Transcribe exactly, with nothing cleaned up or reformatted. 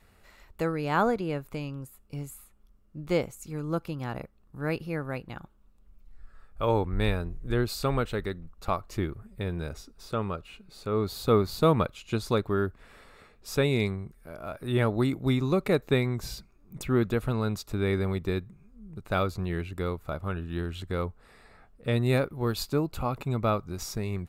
The reality of things is this. You're looking at it right here, right now. Oh man, there's so much I could talk to in this. So much. So, so, so much. Just like we're saying, uh, you know, we, we look at things through a different lens today than we did a thousand years ago, five hundred years ago. And yet we're still talking about the same